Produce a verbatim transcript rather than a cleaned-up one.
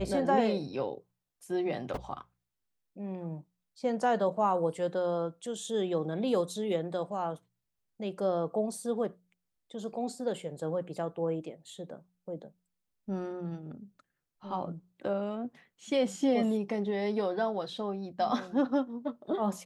能力有资源的话，嗯，现在的话，我觉得就是有能力有资源的话，那个公司会，就是公司的选择会比较多一点。是的，会的。嗯，好嗯的，谢谢我你，感觉有让我受益到。嗯哦，